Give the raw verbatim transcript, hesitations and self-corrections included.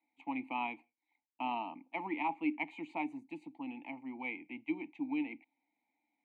twenty-five. Um, every athlete exercises discipline in every way. They do it to win a